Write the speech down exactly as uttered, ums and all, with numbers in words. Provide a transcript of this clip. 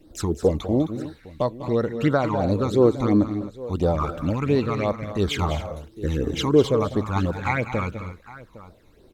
szó pont hu, akkor kiválóan igazoltam, hogy a Norvég Alap és a Soros Alapítványok által